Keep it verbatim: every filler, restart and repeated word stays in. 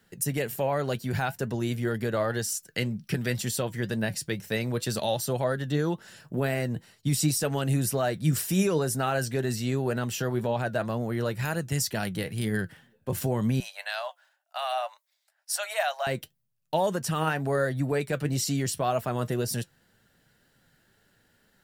to get far, like you have to believe you're a good artist and convince yourself you're the next big thing, which is also hard to do when you see someone who's like, you feel is not as good as you. And I'm sure we've all had that moment where you're like, how did this guy get here before me? You know? Um, so yeah, like all the time where you wake up and you see your Spotify monthly listeners